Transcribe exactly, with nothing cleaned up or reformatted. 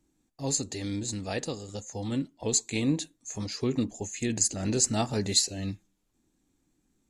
Außerdem müssen weitere Reformen ausgehend vom Schuldenprofil des Landes nachhaltig sein.